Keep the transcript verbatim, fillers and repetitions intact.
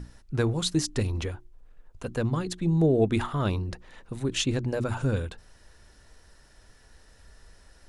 There was this danger, that there might be more behind of which she had never heard.